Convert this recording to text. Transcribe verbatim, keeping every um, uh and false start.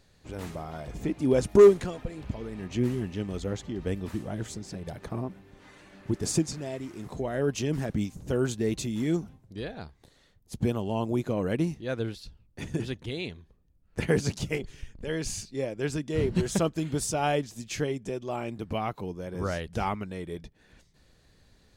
Presented by fifty West Brewing Company, Paul Dehner Junior and Jim Ozarski, your Bengals beat writer for Cincinnati dot com. With the Cincinnati Enquirer. Jim, happy Thursday to you. Yeah. It's been a long week already. Yeah, there's there's a game. there's a game. There's yeah, there's a game. There's something besides the trade deadline debacle that has right. dominated